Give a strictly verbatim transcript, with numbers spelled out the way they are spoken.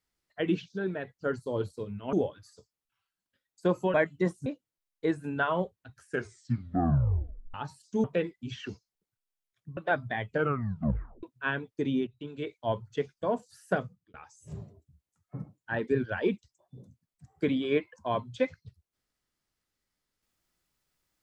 additional methods also, not also. So for but this is now accessible as to an issue. But the better I am creating a object of subclass. I will write create object